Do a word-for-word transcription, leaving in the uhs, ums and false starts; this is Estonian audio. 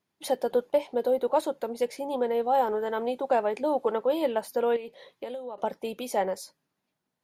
Küpsetatud pehme toidu kasutamiseks inimene ei vajanud enam nii tugevaid lõugu nagu eellastel oli ja lõuapartii pisenes.